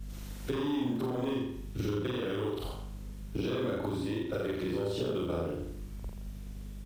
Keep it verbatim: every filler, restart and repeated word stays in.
Payer une tournée, je paye à l'autre. J'aime à causer avec les anciens de Paris.